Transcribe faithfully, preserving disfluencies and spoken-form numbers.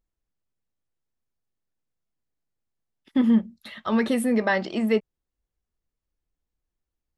Ama kesinlikle bence izlediğim